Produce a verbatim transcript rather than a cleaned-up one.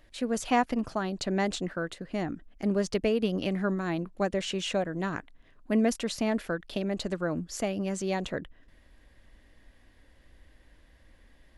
She was half inclined to mention her to him, and was debating in her mind whether she should or not, when Mister Sandford came into the room, saying as he entered,